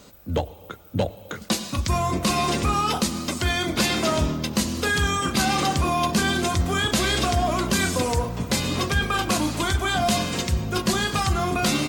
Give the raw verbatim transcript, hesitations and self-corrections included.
Doc, doc.